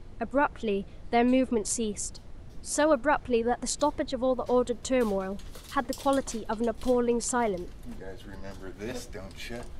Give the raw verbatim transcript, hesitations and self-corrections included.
Abruptly, their movement ceased. So abruptly that the stoppage of all the ordered turmoil had the quality of an appalling silence. You guys remember this, don't you?